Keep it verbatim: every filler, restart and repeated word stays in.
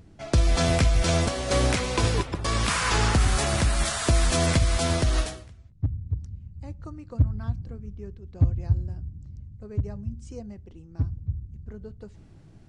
Eccomi con un altro video tutorial. Lo vediamo insieme prima. Il prodotto